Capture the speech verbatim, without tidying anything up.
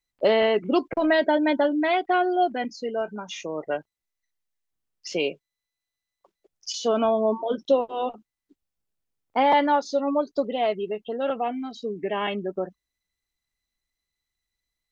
Eh, gruppo metal, metal, metal, penso i Lorna Shore. Sì, sono molto... Eh no, sono molto grevi perché loro vanno sul grind. cor-